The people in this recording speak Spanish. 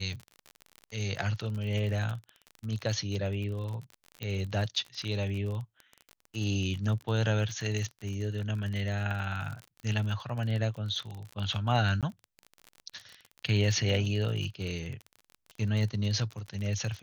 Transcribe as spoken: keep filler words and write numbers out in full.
eh, eh, Arthur muriera, Mika siguiera vivo, eh, Dutch siguiera vivo y no poder haberse despedido de una manera, de la mejor manera con su, con su amada, ¿no? Que ella se haya ido y que, que no haya tenido esa oportunidad de ser